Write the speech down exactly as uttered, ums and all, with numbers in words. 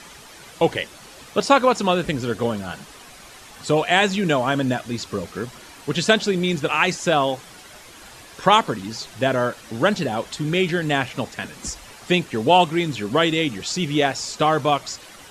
Okay, let's talk about some other things that are going on. So as you know, I'm a net lease broker, which essentially means that I sell properties that are rented out to major national tenants. Think your Walgreens, your Rite Aid, your C V S, Starbucks,